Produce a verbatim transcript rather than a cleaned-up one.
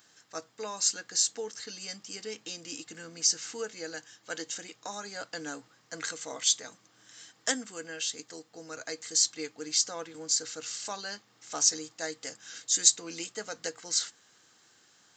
wat plaaslike sportgeleenthede en die ekonomiese voordele wat dit vir die area inhou in gevaar stel. Inwoners het hul kommer uitgespreek oor die stadion se vervalle fasiliteite, soos toilette wat dikwels